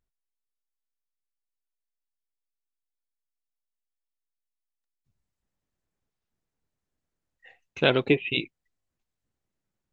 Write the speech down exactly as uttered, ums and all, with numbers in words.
Claro que sí.